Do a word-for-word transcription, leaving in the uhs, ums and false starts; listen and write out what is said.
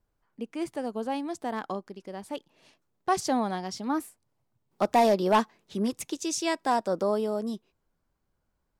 リクエストがございましたらお送りください。パッションを流します。お便りは秘密基地シアターと同様に